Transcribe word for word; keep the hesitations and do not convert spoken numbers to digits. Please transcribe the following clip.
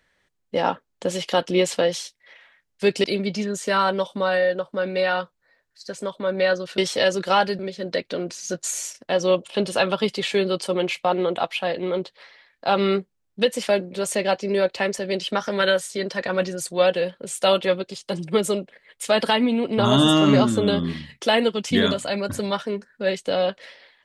ja, das ich gerade lese, weil ich wirklich irgendwie dieses Jahr noch mal, noch mal mehr, das noch mal mehr so für mich, also gerade mich entdeckt und sitz, also finde es einfach richtig schön so zum Entspannen und Abschalten und ähm, witzig, weil du hast ja gerade die New York Times erwähnt. Ich mache immer das jeden Tag einmal dieses Wordle. Es dauert ja wirklich dann nur so ein, zwei, drei Minuten, aber es ist bei mir auch so eine Ah, kleine Routine, das ja. einmal zu machen, weil ich da